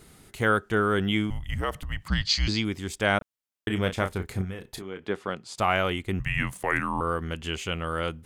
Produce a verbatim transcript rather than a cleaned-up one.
character, and you, you have to be pretty choosy with your stats. Pretty much have to commit to a different style. You can be a fighter or a magician or a